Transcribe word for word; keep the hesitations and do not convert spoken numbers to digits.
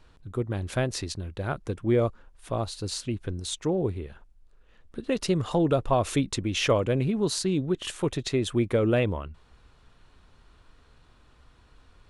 The good man fancies, no doubt, that we are fast asleep in the straw here. But let him hold up our feet to be shod, and he will see which foot it is we go lame on.